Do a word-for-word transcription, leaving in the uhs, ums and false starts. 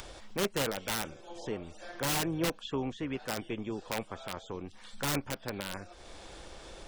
ในแต่ละด้านเช่นการยกสูงชีวิตการเป็นอยู่ของประชาชนการพัฒนา